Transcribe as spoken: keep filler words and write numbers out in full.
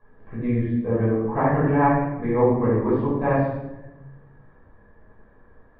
produced the Crackerjack, the old grey whistle test.